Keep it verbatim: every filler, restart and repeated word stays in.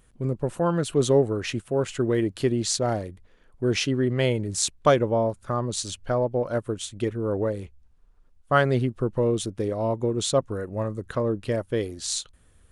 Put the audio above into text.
When the performance was over, she forced her way to Kitty's side, where she remained in spite of all Thomas's palpable efforts to get her away. Finally, he proposed that they all go to supper at one of the colored cafes.